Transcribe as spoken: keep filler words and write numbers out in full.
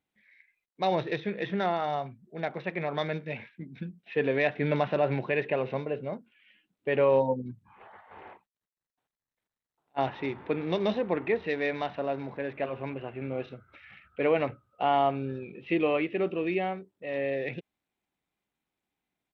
Vamos, es, un- es una, una cosa que normalmente se le ve haciendo más a las mujeres que a los hombres, ¿no? Pero, ah, sí, pues no, no sé por qué se ve más a las mujeres que a los hombres haciendo eso. Pero bueno, am, sí, lo hice el otro día. eh,